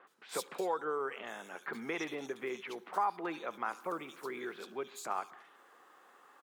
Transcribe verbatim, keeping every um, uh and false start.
supporter and a committed individual, probably of my thirty-three years at Woodstock,